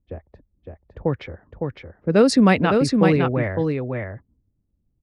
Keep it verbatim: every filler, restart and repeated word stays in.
torture, torture. For those who might not, those be, who fully might not aware, be fully aware,